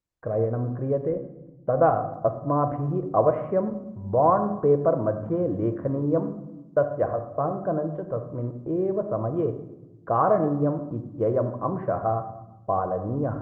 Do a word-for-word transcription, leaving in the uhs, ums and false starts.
क्रयणं क्रियते तदा अस्माभिः अवश्यं बाण्ड् पेपर् मध्ये लेखनीयं, तस्य हस्ताङ्कनं च तस्मिन् एव समये कारणीयम् इत्ययम् अंशः पालनीयः।